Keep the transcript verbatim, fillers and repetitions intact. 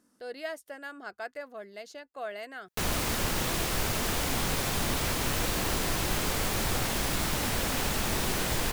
तरी आसतना म्हाका तें व्हडलेंशें कळ्ळें ना.